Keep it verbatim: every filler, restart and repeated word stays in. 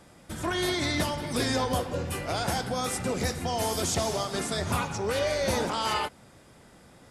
Free on the hour, I had was to hit for the show. I may say hot, red hot.